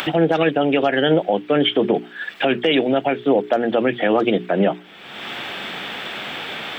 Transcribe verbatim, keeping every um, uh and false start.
현상을 변경하려는 어떤 시도도 절대 용납할 수 없다는 점을 재확인했다며